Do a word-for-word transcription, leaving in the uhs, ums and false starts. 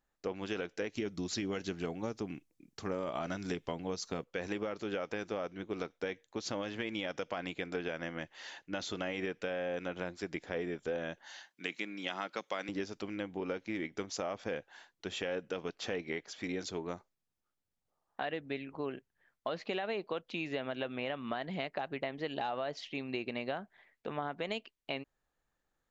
तो अब मुझे लगता है कि अब दूसरी बार जब जाऊंगा तो थोड़ा आनंद ले पाऊंगा उसका। पहली बार तो जाते हैं तो आदमी को लगता है कि कुछ समझ में ही नहीं आता पानी के अंदर जाने में, ना सुनाई देता है ना ढंग से दिखाई देता है। लेकिन यहाँ का पानी जैसा तुमने बोला कि एकदम साफ है, तो शायद अब अच्छा एक एक्सपीरियंस होगा। अरे बिल्कुल। और उसके अलावा एक और चीज है, मतलब मेरा मन है काफी टाइम से लावा स्ट्रीम देखने का। तो वहां पे ना एक